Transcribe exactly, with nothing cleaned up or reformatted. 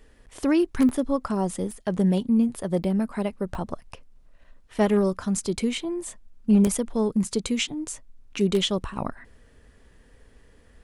Three principal causes of the maintenance of the democratic republic: federal constitutions, municipal institutions, judicial power.